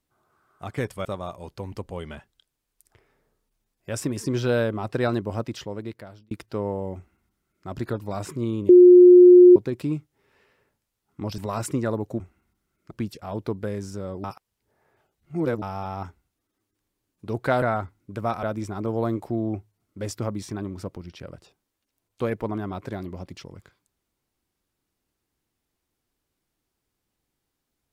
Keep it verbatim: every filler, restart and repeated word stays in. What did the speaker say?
Aká je tvoja predstava o tomto pojme? Ja si myslím, že materiálne bohatý človek je každý, kto napríklad vlastní hypotéky, môže vlastniť alebo kúpiť auto bez a dokára dva rady na dovolenku bez toho, aby si na ňu musel požičiavať. To je podľa mňa materiálne bohatý človek.